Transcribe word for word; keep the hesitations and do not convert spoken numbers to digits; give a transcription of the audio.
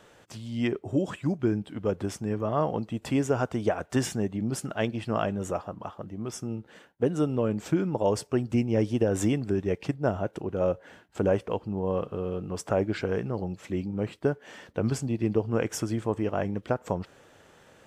die hochjubelnd über Disney war und die These hatte, ja, Disney, die müssen eigentlich nur eine Sache machen. Die müssen, wenn sie einen neuen Film rausbringen, den ja jeder sehen will, der Kinder hat oder vielleicht auch nur äh, nostalgische Erinnerungen pflegen möchte, dann müssen die den doch nur exklusiv auf ihre eigene Plattform.